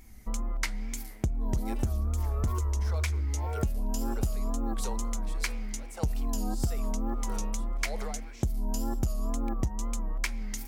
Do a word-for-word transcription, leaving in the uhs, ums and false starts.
Get the trucks are involved in one third of fatal work zone crashes. Let's help keep them safe on the roads. All drivers